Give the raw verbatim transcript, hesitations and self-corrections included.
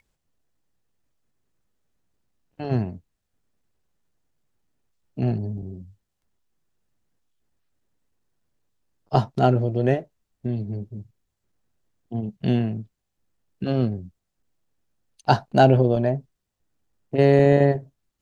うん。うん。あ、なるほどね。うん、うん、うん、うん、うん。あ、なるほどね。ええ